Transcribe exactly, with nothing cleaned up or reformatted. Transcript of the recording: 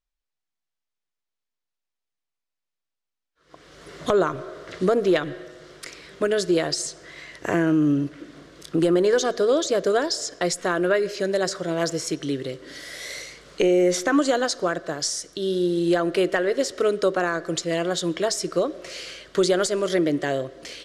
Hola, buen día. Buenos días. Um, bienvenidos a todos y a todas a esta nueva edición de las Jornadas de S I C Libre. Eh, estamos ya en las cuartas y, aunque tal vez es pronto para considerarlas un clásico, pues ya nos hemos reinventado.